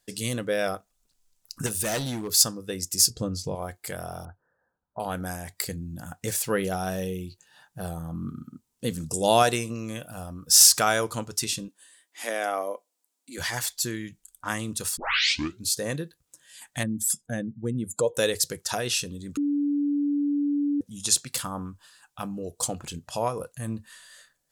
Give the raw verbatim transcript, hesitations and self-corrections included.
again about the value of some of these disciplines like uh, I MAC and uh, F three A, um, even gliding, um, scale competition, how you have to aim to fly a certain standard. And, and when you've got that expectation, it you just become a more competent pilot. And